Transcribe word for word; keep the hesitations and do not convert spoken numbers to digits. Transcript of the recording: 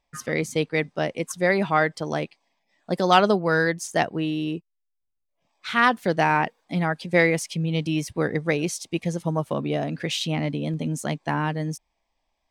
It's very sacred, but it's very hard to like, like a lot of the words that we had for that in our various communities were erased because of homophobia and Christianity and things like that. And